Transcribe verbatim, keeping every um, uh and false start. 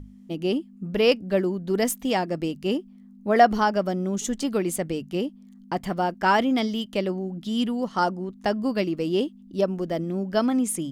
ಉದಾಹರಣೆಗೆ ಬ್ರೇಕ್‌ಗಳು ದುರಸ್ತಿಯಾಗಬೇಕೇ, ಒಳಭಾಗವನ್ನು ಶುಚಿಗೊಳಿಸಬೇಕೇ ಅಥವಾ ಕಾರಿನಲ್ಲಿ ಕೆಲವು ಗೀರು ಹಾಗೂ ತಗ್ಗುಗಳಿವೆಯೇ ಎಂಬುದನ್ನು ಗಮನಿಸಿ.